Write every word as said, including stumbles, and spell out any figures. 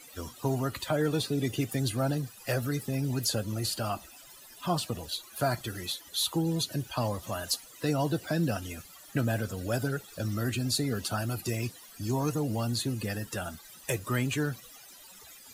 who'll work tirelessly to keep things running, everything would suddenly stop. Hospitals, factories, schools, and power plants, they all depend on you. No matter the weather, emergency, or time of day, you're the ones who get it done. At Grainger,